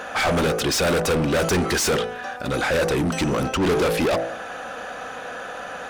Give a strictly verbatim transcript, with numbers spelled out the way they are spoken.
حملت رسالة لا تنكسر: أن الحياة يمكن أن تولد في